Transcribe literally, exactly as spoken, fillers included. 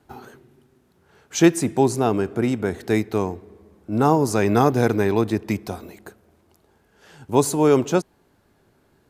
Všetci poznáme príbeh tejto naozaj nádhernej lode Titanic. Vo svojom čase